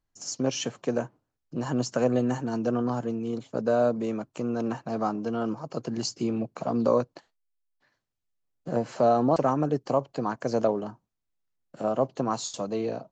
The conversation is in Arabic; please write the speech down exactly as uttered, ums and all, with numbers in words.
نستثمرش في كده، ان احنا نستغل ان احنا عندنا نهر النيل، فده بيمكننا ان احنا يبقى عندنا محطات الستيم والكلام دوت. آه، فمصر عملت ربط مع كذا دولة، آه، ربط مع السعودية،